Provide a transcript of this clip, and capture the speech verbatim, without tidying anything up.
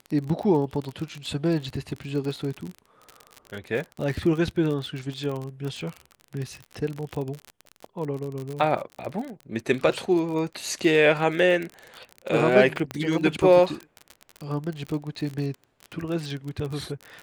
Et beaucoup, hein, pendant toute une semaine, j'ai testé plusieurs restos et tout. Ok. Avec tout le respect, hein, ce que je vais dire, bien sûr. Mais c'est tellement pas bon. Oh là là là là. Ah, ah bon? Mais t'aimes pas trop tout ce qui est ramen, euh, ramen avec le bouillon de porc? Ramen, j'ai pas goûté, mais tout le reste, j'ai goûté à peu près.